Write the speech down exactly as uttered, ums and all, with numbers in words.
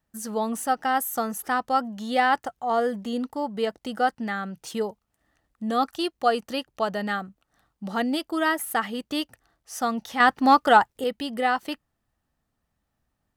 राजवंशका संस्थापक गियाथ अल दिनको व्यक्तिगत नाम थियो, न कि पैतृक पदनाम, भन्ने कुरा साहित्यिक, सङ्ख्यात्मक र एपिग्राफिक